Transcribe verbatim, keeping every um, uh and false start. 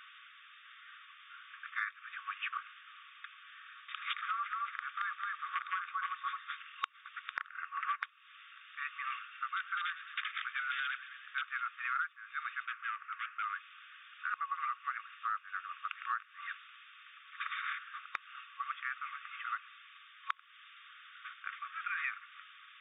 Получается, ничего.